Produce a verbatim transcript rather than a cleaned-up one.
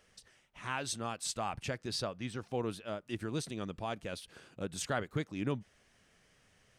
has not stopped. Check this out. These are photos. Uh, if you're listening on the podcast, uh, describe it quickly. You know,